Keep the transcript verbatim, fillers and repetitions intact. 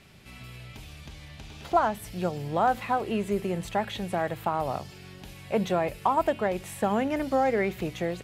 Plus, you'll love how easy the instructions are to follow. Enjoy all the great sewing and embroidery features